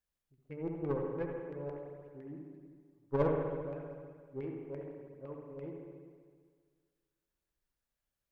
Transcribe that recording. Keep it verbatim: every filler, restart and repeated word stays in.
He came to a thick-walled street, broke the best gateway, no gate.